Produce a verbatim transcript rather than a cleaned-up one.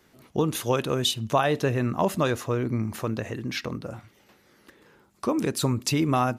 und freut euch weiterhin auf neue Folgen von der Heldenstunde. Kommen wir zum Thema